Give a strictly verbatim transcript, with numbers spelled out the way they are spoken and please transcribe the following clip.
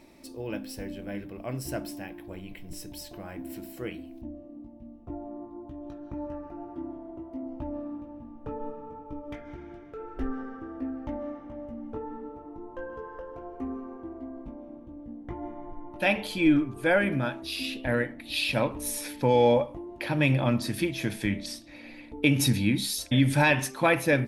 All episodes are available on Substack, where you can subscribe for free. Thank you very much, Eric Schultz, for coming on to Future of Foods interviews. You've had quite a